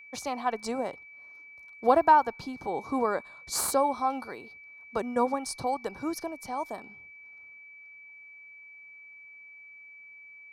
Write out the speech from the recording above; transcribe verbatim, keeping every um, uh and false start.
understand how to do it. What about the people who are so hungry, but no one's told them? Who's going to tell them?